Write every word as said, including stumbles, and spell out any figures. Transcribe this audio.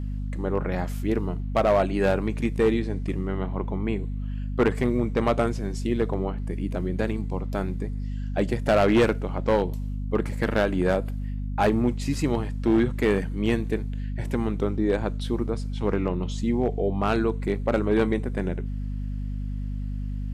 que me lo reafirman para validar mi criterio y sentirme mejor conmigo. Pero es que en un tema tan sensible como este y también tan importante hay que estar abiertos a todo, porque es que en realidad hay muchísimos estudios que desmienten este montón de ideas absurdas sobre lo nocivo o malo que es para el medio ambiente tener